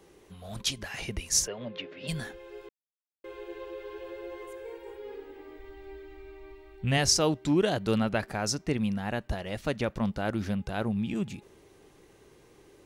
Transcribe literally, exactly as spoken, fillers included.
Monte da Redenção Divina? Nessa altura, a dona da casa terminara a tarefa de aprontar o jantar humilde.